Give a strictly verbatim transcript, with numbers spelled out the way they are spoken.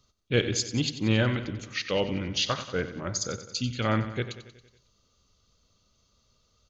Er ist nicht näher mit dem verstorbenen Schachweltmeister Tigran Petrov